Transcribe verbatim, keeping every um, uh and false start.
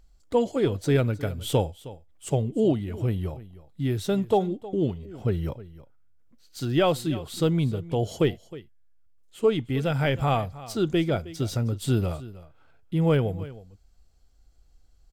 都会有这样的感受，宠物也会有，野生动物也会有，只要是有生命的都会。所以别再害怕自卑感这三个字了，因为我们